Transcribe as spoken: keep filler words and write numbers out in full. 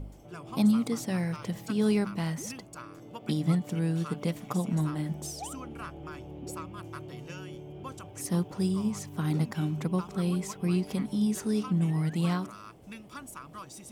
and you deserve to feel your best even through the difficult moments. So please find a comfortable place where you can easily ignore the outside